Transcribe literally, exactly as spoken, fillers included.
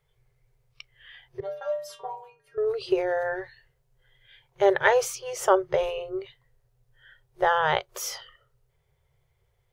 And if I'm scrolling through here and I see something that